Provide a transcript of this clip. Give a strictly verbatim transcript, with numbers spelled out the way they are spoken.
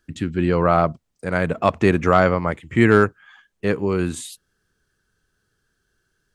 YouTube video, Rob, and I had to update a drive on my computer. It was